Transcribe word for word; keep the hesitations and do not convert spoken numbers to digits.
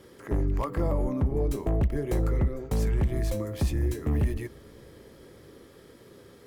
Пока он воду перекрыл, слились мы все в един.